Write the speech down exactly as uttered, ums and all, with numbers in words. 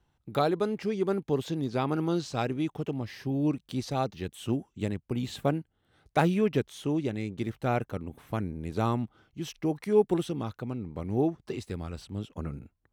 غالباً چھُ یِمن پُرسہٕ نظامن منٛز ساروِی کھۄتہٕ مشہوٗر کیسات جتسوٗ یعنی پولیس فن، تائیو جتسوٗ یعنی گِرِفتار کرنُک فن نظام یُس ٹوکیو پُلسہٕ محکمن بنٛوٚو تہٕ اِستعمالس منٛز اوٚنُن۔